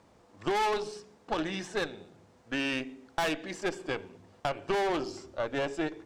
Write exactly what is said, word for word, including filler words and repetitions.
those policing the I P system and those, uh, they say,